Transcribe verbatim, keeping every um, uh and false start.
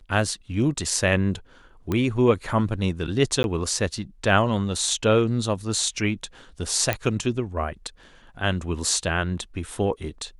As you descend, we who accompany the litter will set it down on the stones of the street, the second to the right, and will stand before it.